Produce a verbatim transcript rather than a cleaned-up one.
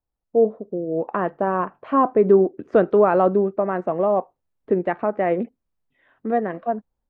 โอ้โหอาจจะถ้าไปดูส่วนตัวเราดูประมาณสองรอบถึงจะเข้าใจมันเป็นหนังค่อน